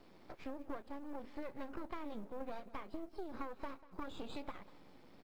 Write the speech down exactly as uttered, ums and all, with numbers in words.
如果詹姆斯能够带领湖人打进季后赛，或许是打